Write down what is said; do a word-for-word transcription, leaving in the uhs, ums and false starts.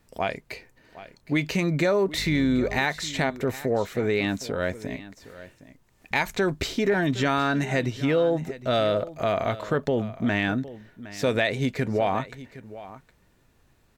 Like, like we can go we to can go Acts to chapter Acts four for the answer, I think. Answer, I think. After Peter After and John Peter had John healed, had uh, healed uh, a, a crippled uh, man, a crippled man so that he could so walk, he could walk